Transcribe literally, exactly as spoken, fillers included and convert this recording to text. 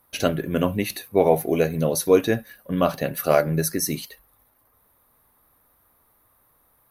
verstand immer noch nicht, worauf Ola hinaus wollte, und machte ein fragendes Gesicht.